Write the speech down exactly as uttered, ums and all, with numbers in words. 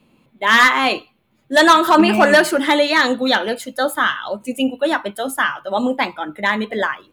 ได้แล้วน้องเขามีคนเลือกชุดให้หรือยังกูอยากเลือกชุดเจ้าสาวจริงๆกูก็อยากเป็นเจ้าสาวแต่ว่ามึงแต่งก่อนก็ได้ไม่เป็นไร